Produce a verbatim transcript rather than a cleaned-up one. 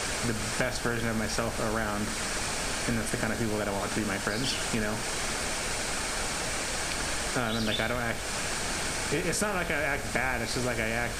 the best version of myself around, and that's the kind of people that I want to be my friends, you know. Um, and like I don't act. It, it's not like I act bad. It's just like I act